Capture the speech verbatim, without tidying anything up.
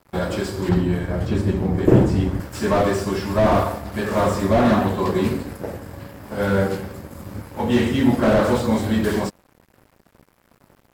acestui, acestei competiții se va desfășura pe Transilvania Motorii, obiectivul care a fost construit de